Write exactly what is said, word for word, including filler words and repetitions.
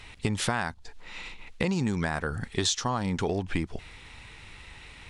In fact, any new matter is trying to old people.